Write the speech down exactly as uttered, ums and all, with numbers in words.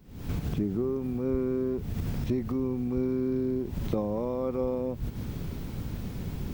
지금은 지금은 따라